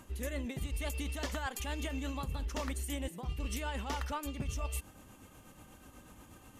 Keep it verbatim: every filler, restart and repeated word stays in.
Bitirin bizi tehdit ederken Cem Yılmaz'dan komiksiniz. Batur Cihay Hakan gibi çok